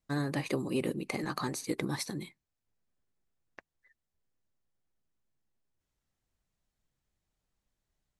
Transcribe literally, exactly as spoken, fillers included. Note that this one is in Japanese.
学んだ人もいるみたいな感じで言ってましたね。